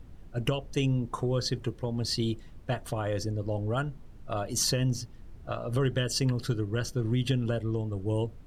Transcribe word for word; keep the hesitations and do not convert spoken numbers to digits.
adopting coercive diplomacy backfires in the long run. Uh, it sends uh, a very bad signal to the rest of the region, let alone the world.